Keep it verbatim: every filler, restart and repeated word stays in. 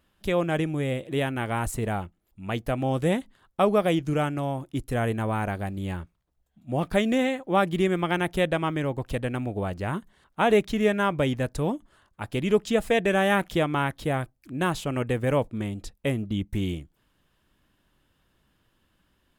ke ona rimwe rĩanagacĩra. Maita mothe augaga ithurano itirarĩ na waragania. Mwaka-inĩ wa ngiri ĩmwe magana kenda ma mĩrongo kenda na mũgwanja arĩkirie namba ithatũ akĩrirũkia bendera ya kĩama kĩa National Development N D P.